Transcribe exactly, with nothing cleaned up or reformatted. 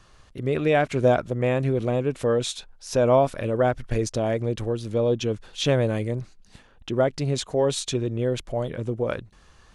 Immediately after that, the man who had landed first set off at a rapid pace diagonally towards the village of Scheveningen, directing his course to the nearest point of the wood.